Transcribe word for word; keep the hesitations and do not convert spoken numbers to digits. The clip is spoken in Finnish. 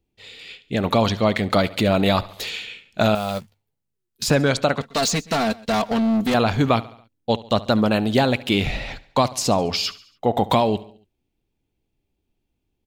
Hieno kausi kaiken kaikkiaan, ja ää, se myös tarkoittaa sitä, että on vielä hyvä ottaa tämmöinen jälkikatsaus koko kautta